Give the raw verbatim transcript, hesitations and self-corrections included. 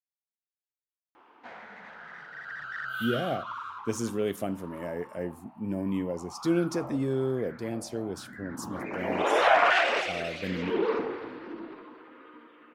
Yeah, this is really fun for me. I, I've known you as a student at the U, a dancer with Shakur and Smith Dance. Uh, I've been